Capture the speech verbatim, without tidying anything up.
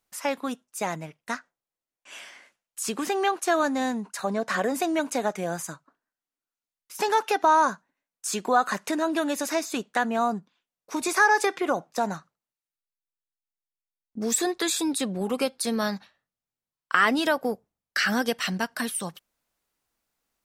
살고 있지 않을까? 지구 생명체와는 전혀 다른 생명체가 되어서. 생각해봐. 지구와 같은 환경에서 살 수 있다면 굳이 사라질 필요 없잖아. 무슨 뜻인지 모르겠지만 아니라고 강하게 반박할 수 없...